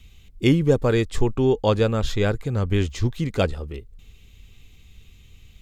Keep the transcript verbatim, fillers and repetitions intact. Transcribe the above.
এই ব্যাপারে ছোট অজানা শেয়ার কেনা বেশ ঝুঁকির কাজ হবে